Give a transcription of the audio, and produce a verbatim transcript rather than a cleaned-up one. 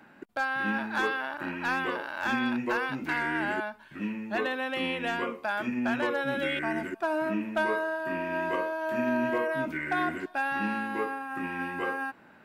Ba